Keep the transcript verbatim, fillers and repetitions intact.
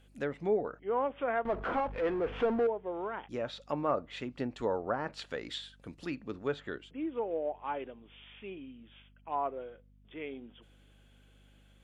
There's more. You also have a cup and the symbol of a rat. Yes, a mug shaped into a rat's face, complete with whiskers. These are all items seized out of James